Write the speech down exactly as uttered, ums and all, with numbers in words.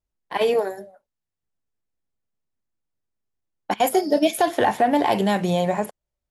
ايوه، بحس ان ده بيحصل في الافلام الاجنبي، يعني بحس